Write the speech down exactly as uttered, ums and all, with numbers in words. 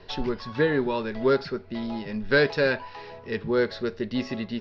It works very well. It works with the inverter, it works with the D C to D C